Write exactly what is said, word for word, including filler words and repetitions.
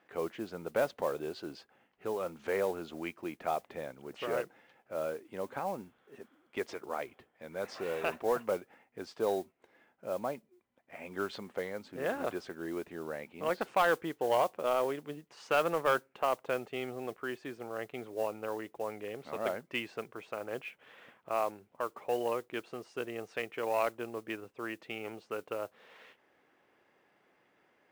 coaches. And the best part of this is he'll unveil his weekly top ten, which, right. uh, uh, you know, Colin gets it right. And that's uh, important, but it still uh, might anger some fans who, yeah. who disagree with your rankings. I like to fire people up. Uh, we, we seven of our top ten teams in the preseason rankings won their week one games, so All that's right. a decent percentage. Um, Arcola, Gibson City, and Saint Joe Ogden would be the three teams that uh,